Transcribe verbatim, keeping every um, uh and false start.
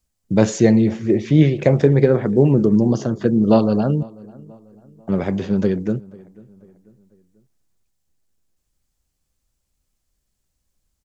بس يعني في في كام فيلم كده بحبهم، من ضمنهم مثلا فيلم لا لا لاند. انا بحب الفيلم ده جدا.